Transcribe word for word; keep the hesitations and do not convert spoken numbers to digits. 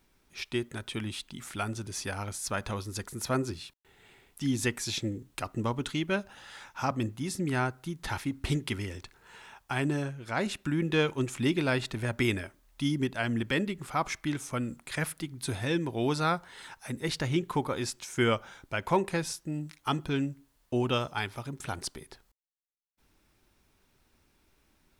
steht natürlich die Pflanze des Jahres zweitausendsechsundzwanzig. Die sächsischen Gartenbaubetriebe haben in diesem Jahr die Taffy Pink gewählt. Eine reich blühende und pflegeleichte Verbene, die mit einem lebendigen Farbspiel von kräftigem zu hellem Rosa ein echter Hingucker ist für Balkonkästen, Ampeln oder einfach im Pflanzbeet.